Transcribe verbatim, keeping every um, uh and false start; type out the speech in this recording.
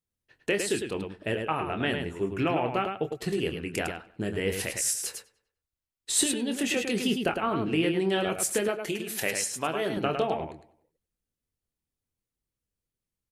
Dessutom är alla människor glada och trevliga när det är fest. Sune försöker hitta anledningar att ställa till fest varenda dag.